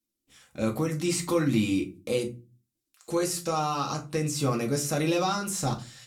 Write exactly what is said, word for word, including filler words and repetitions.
eh, quel disco lì e questa attenzione, questa rilevanza